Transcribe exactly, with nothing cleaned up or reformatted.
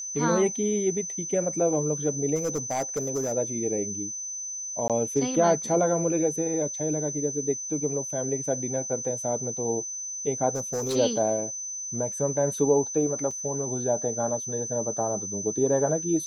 लेकिन वो ये हाँ। कि ये भी ठीक है, मतलब हम लोग जब मिलेंगे तो बात करने को ज्यादा चीजें रहेंगी। और फिर सही क्या बात अच्छा है। लगा मुझे, जैसे अच्छा ही लगा कि जैसे देखते हो कि हम लोग फैमिली के साथ डिनर करते हैं साथ में, तो एक हाथ में फोन ही रहता जी। है। मैक्सिमम टाइम सुबह उठते ही मतलब फोन में घुस जाते हैं गाना सुनने, जैसे मैं बता रहा था तुमको, तो ये रहेगा ना कि